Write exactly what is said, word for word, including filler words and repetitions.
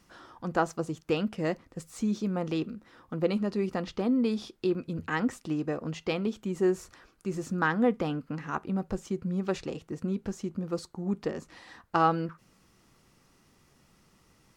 Und das, was ich denke, das ziehe ich in mein Leben. Und wenn ich natürlich dann ständig eben in Angst lebe und ständig dieses, dieses Mangeldenken habe, immer passiert mir was Schlechtes, nie passiert mir was Gutes, ähm,